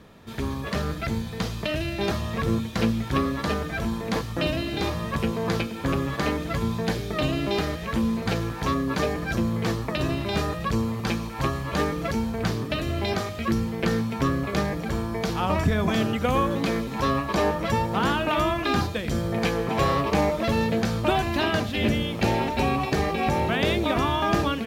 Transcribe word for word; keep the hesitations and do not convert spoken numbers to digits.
When you go, how long you stay, good times in bring you home one